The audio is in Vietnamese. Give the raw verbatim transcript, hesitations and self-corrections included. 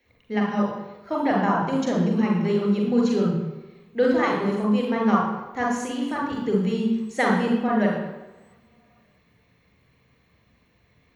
lạc hậu, không đảm bảo tiêu chuẩn lưu hành gây ô nhiễm môi trường. Đối thoại với phóng viên Mai Ngọc, Thạc sĩ Phan Thị Tường Vi, giảng viên khoa luật,